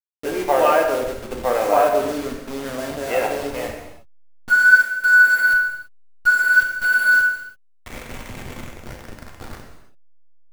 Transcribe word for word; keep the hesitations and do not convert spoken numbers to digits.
Did we fly the, the, the, fly the lunar, lunar lander? Yeah, yeah.